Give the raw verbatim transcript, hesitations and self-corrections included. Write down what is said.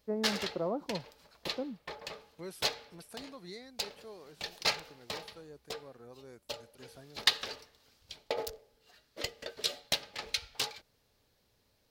¿Qué hay en tu trabajo? ¿Qué tal? Pues me está yendo bien, de hecho es un trabajo que me gusta, ya tengo alrededor de, de tres años.